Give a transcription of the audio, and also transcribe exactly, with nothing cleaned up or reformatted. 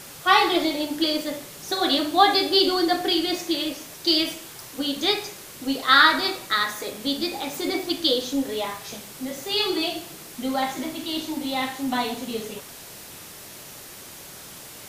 hydrogen in place of sodium, what did we do in the previous case? We did, we added acid. We did acidification reaction. In the same way, do acidification reaction by introducing